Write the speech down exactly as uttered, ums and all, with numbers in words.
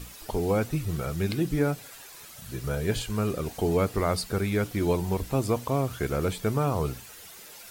قواتهما من ليبيا، بما يشمل القوات العسكرية والمرتزقة، خلال اجتماع